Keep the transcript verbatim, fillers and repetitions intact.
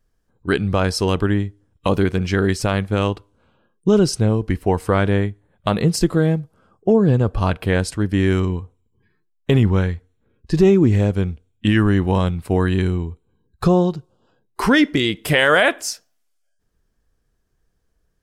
Written by a celebrity other than Jerry Seinfeld? Let us know before Friday on Instagram or in a podcast review. Anyway, today we have an eerie one for you called Creepy Carrot.